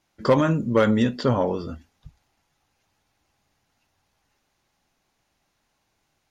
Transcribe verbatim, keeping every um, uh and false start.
Willkommen bei mir zu Hause.